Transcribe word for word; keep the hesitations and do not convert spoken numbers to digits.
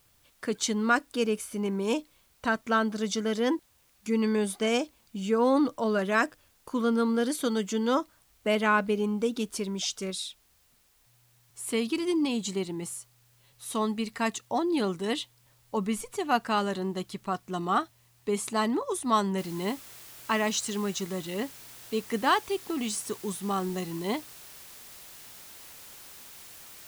Kaçınmak gereksinimi, tatlandırıcıların günümüzde yoğun olarak kullanımları sonucunu beraberinde getirmiştir. Sevgili dinleyicilerimiz, son birkaç on yıldır obezite vakalarındaki patlama, beslenme uzmanlarını, araştırmacıları ve gıda teknolojisi uzmanlarını